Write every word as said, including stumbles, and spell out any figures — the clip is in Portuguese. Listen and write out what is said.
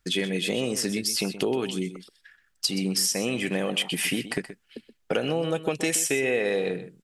de emergência, de extintor, de, de incêndio, né, onde que fica, para não, não acontecer